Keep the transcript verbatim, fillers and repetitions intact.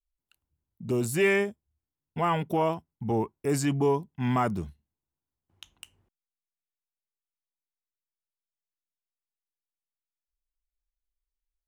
Dozie Nwankwọ bụ ezigbo mmadụ.